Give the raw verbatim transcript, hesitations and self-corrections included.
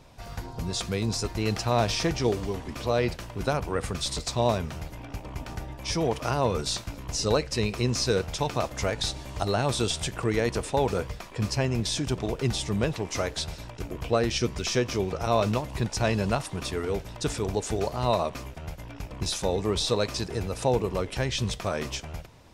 And this means that the entire schedule will be played without reference to time. Short hours. Selecting Insert Top-Up Tracks allows us to create a folder containing suitable instrumental tracks that will play should the scheduled hour not contain enough material to fill the full hour. This folder is selected in the Folder Locations page.